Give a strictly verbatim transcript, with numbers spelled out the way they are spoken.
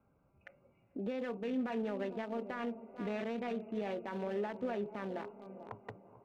Gero behin baino gehiagotan berreraikia eta moldatua izan da.